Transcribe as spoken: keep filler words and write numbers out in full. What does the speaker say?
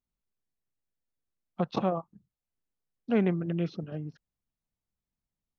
अच्छा। नहीं नहीं, मैंने नहीं सुना है ये।